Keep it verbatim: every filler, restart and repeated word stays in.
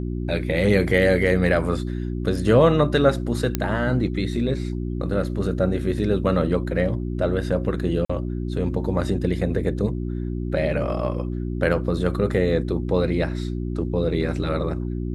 Ok, ok, ok, mira, pues, pues yo no te las puse tan difíciles, no te las puse tan difíciles, bueno, yo creo, tal vez sea porque yo soy un poco más inteligente que tú, pero, pero pues yo creo que tú podrías, tú podrías, la verdad.